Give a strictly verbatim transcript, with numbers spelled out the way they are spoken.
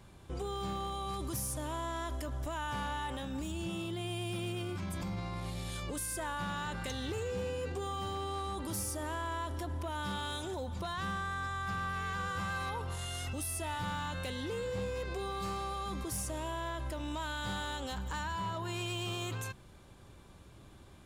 Bugusa ka pa namilit, usa ka libog, usa ka pang upaw, usa ka libog, usa ka mga